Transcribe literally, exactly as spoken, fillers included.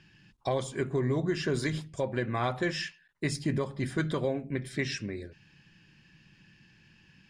Aus ökologischer Sicht problematisch ist jedoch die Fütterung mit Fischmehl.